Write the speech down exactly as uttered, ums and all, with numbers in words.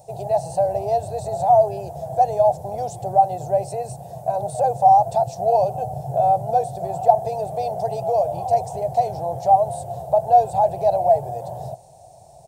I think he necessarily is. This is how he very often used to run his races, and so far, touch wood, uh, most of his jumping has been pretty good. He takes the occasional chance, but knows how to get away with it.